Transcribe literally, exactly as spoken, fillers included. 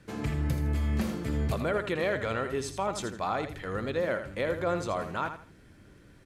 American Air Gunner is sponsored by Pyramyd Air. Air guns are not